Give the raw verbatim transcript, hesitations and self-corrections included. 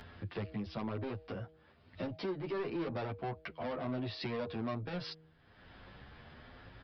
utvecklingssamarbete. En tidigare E B A-rapport har analyserat hur man bäst